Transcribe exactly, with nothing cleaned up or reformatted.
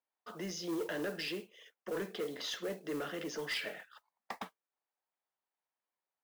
désigne un objet pour lequel il souhaite démarrer les enchères.